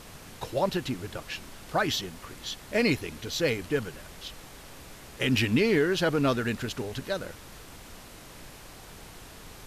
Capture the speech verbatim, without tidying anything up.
Quantity reduction, price increase, anything to save dividends. Engineers have another interest altogether.